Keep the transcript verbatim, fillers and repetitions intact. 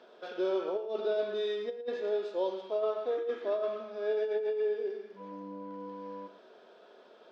De woorden die Jezus ons gegeven heeft.